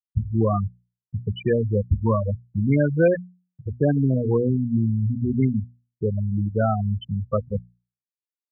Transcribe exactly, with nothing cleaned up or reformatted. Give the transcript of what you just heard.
הפיגוע הקשה הזה, הפיגוע הרצחני הזה. אתם רואים הימורים של המידע שמופץ